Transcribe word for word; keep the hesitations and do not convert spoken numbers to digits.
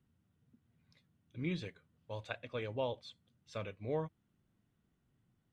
The music, while technically a waltz, sounded more